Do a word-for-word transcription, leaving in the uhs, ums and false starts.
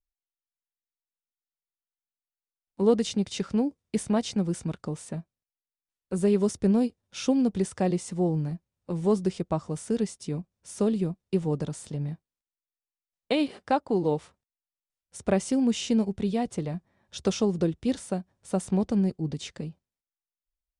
Лодочник чихнул и смачно высморкался. За его спиной шумно плескались волны, в воздухе пахло сыростью, солью и водорослями. «Эй, как улов?» – спросил мужчина у приятеля, что шел вдоль пирса со смотанной удочкой.